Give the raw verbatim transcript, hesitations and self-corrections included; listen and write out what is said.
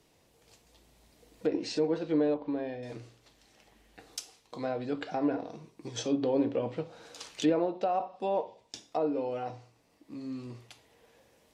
Benissimo, questa più o meno come, come la videocamera, in soldoni proprio. Giriamo il tappo. Allora, mm,